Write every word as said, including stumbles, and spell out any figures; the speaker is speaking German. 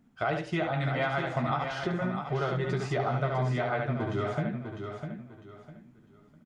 Reicht hier eine Mehrheit von acht Stimmen oder wird es hier anderer Mehrheiten bedürfen?